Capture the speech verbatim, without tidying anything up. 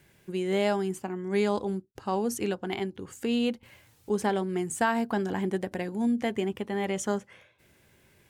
un video, un Instagram Reel, un post y lo pones en tu feed. Usa los mensajes cuando la gente te pregunte. Tienes que tener esos